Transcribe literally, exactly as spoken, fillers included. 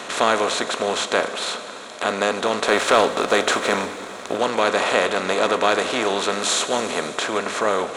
five or six more steps, and then Dante felt that they took him one by the head and the other by the heels and swung him to and fro.